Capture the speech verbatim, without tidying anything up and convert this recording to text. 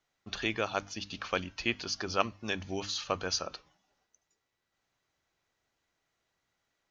Durch die Anträge hat sich die Qualität des gesamten Entwurfs verbessert.